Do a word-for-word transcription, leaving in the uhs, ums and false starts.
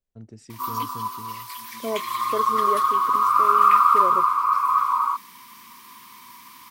Antes sí tiene sentido. Como por si un día estoy triste y quiero